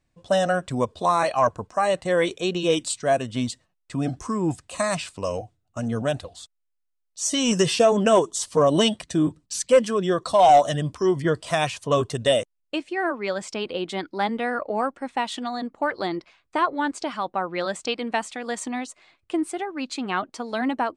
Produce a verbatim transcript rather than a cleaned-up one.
planner to apply our proprietary eighty-eight strategies to improve cash flow on your rentals. See the show notes for a link to schedule your call and improve your cash flow today. If you're a real estate agent, lender, or professional in Portland that wants to help our real estate investor listeners, consider reaching out to learn about